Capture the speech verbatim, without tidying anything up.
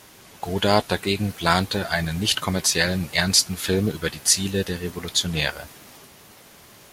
Godard dagegen plante einen nicht kommerziellen, ernsten Film über die Ziele der Revolutionäre.